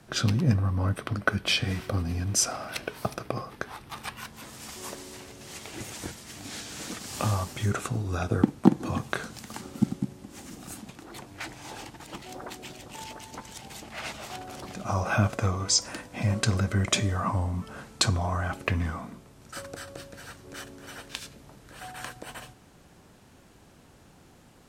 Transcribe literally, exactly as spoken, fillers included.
Actually in remarkably good shape on the inside of the book. A beautiful leather book. I'll have those hand delivered to your home tomorrow afternoon.